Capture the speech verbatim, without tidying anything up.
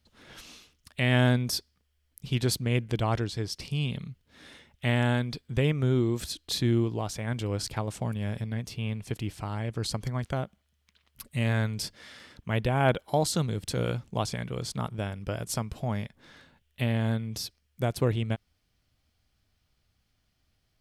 And he just made the Dodgers his team. And they moved to Los Angeles, California in nineteen fifty-five or something like that. And my dad also moved to Los Angeles, not then, but at some point. And that's where he met